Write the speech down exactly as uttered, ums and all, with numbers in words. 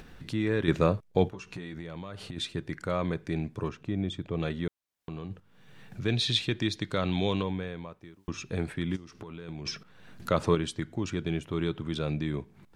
Η έρηδα, όπως και η διαμάχη σχετικά με την προσκύνηση των Αγίων Αιώνων, δεν συσχετίστηκαν μόνο με αιματηρούς εμφυλίους πολέμους, καθοριστικούς για την ιστορία του Βυζαντίου,